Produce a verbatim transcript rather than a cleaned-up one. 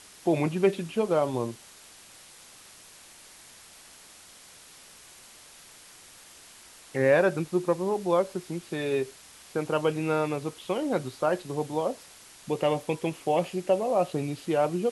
Pô, muito divertido de jogar, mano. Era dentro do próprio Roblox, assim, você, você entrava ali na- nas opções, né, do site do Roblox, botava Phantom Force e tava lá, você iniciava e